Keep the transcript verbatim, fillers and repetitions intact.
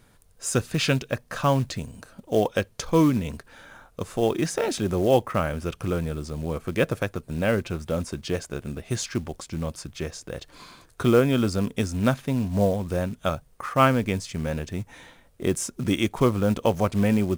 sufficient accounting or atoning for essentially the war crimes that colonialism were. Forget the fact that the narratives don't suggest that and the history books do not suggest that. Colonialism is nothing more than a crime against humanity. It's the equivalent of what many would